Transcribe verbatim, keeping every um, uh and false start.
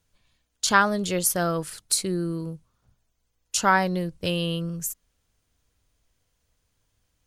challenge yourself to try new things.